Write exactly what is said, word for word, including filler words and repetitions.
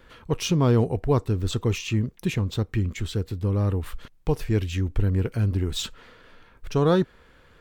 otrzymają opłatę w wysokości tysiąc pięćset dolarów, potwierdził premier Andrews. Wczoraj